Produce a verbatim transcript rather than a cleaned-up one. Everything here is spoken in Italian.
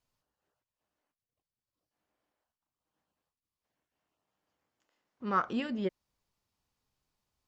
Ma io direi